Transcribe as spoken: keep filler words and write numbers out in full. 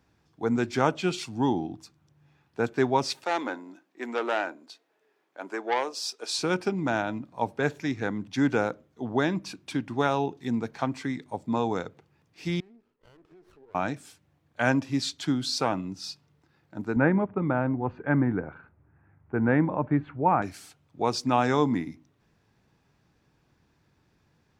when the judges ruled that there was famine in the land, and there was a certain man of Bethlehem, Judah, went to dwell in the country of Moab, he and his wife and his two sons. And the name of the man was Elimelech. The name of his wife was Naomi.